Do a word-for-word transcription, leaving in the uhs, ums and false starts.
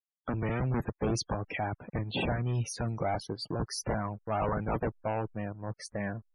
A man with a baseball cap and shiny sunglasses looks down while another bald man looks down.